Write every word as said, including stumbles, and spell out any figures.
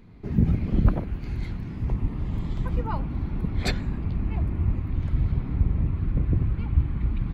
Fuck you both.